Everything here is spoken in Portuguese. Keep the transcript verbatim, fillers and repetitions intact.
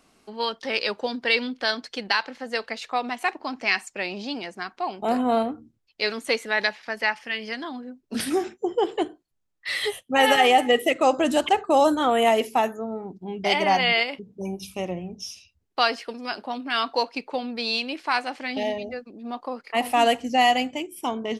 Eu vou ter, eu comprei um tanto que dá pra fazer o cachecol, mas sabe quando tem as franjinhas na ponta? Aham. Eu não sei se vai dar pra fazer a franja, não, viu? Mas aí, às vezes, você compra de outra cor, não, e aí faz um, um degradê É, bem diferente. pode comprar comprar uma cor que combine e faz a franjinha É. de uma cor que Aí combine. fala que já era a intenção desde